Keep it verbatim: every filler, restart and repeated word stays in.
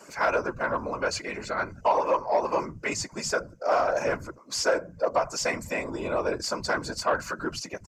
I've had other paranormal investigators on. All of them, all of them basically said, uh, have said about the same thing. You know, that sometimes it's hard for groups to get